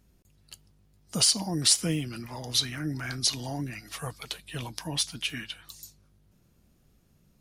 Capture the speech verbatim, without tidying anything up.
The song's theme involves a young man's longing for a particular prostitute.